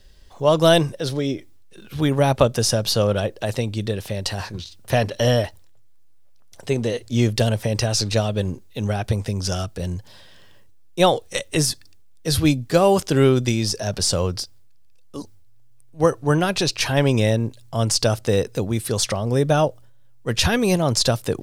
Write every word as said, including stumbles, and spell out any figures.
Well, Glenn, as we as we wrap up this episode, I, I think you did a fantastic, fant- uh, I think that you've done a fantastic job in, in wrapping things up. And, you know, as as we go through these episodes, we're we're not just chiming in on stuff that, that we feel strongly about. We're chiming in on stuff that